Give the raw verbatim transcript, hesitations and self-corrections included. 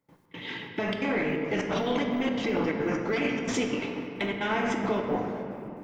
Bagheri is a holding midfielder with great physique and an eye for goal.